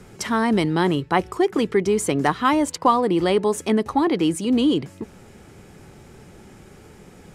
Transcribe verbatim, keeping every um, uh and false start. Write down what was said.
time and money by quickly producing the highest quality labels in the quantities you need.